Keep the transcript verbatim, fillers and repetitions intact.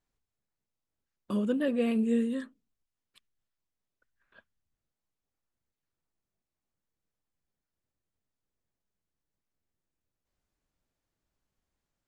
Ồ, tính ra gan ghê á.